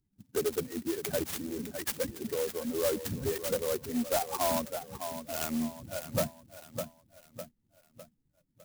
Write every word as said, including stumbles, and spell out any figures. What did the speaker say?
bit of an idiot case you wouldn't expect a driver on the road to be accelerating that hard, that hard, um, uh, but